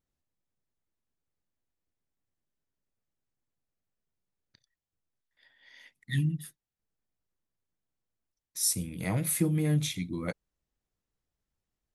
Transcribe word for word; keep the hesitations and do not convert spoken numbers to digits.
Sim, é um filme antigo.